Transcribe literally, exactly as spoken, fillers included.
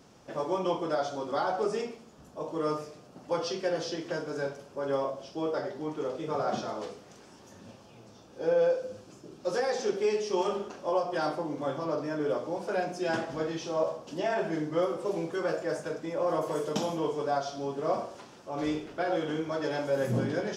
Ha a gondolkodásmód változik, akkor az vagy sikerességhez vezet, vagy a sportági kultúra kihalásához. Az első két sor alapján fogunk majd haladni előre a konferencián, vagyis a nyelvünkből fogunk következtetni arra a fajta gondolkodásmódra, ami belőlünk, magyar emberekből jön, és